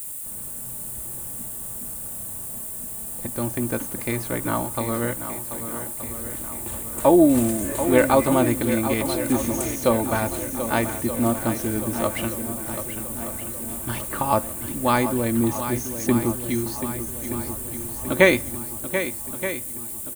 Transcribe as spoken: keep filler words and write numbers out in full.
I don't think that's the case right now, however. Oh, we're automatically engaged. This is so bad. I did not consider this option. My god, why do I miss this simple cue? Okay, okay, okay.